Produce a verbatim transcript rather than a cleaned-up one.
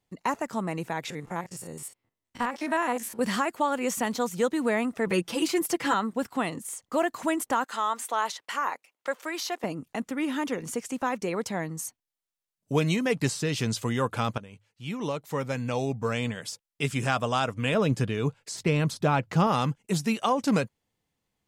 and ethical manufacturing practices. Pack your bags with high-quality essentials you'll be wearing for vacations to come with Quince. Go to quince.com slash pack for free shipping and three sixty-five day returns. When you make decisions for your company, you look for the no-brainers. If you have a lot of mailing to do, Stamps dot com is the ultimate.